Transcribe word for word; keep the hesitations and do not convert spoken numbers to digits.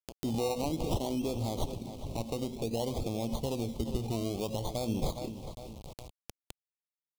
واقعا که خنده هست. حتی به پدر شما چرا به فکر حقوق بشر نیستید؟